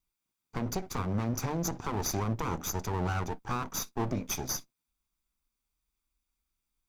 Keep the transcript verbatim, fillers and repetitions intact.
Penticton maintains a policy on dogs that are allowed at parks or beaches.